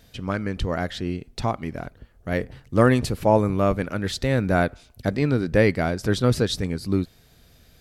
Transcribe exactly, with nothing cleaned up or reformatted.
My mentor actually taught me that, right? Learning to fall in love and understand that at the end of the day, guys, there's no such thing as lose.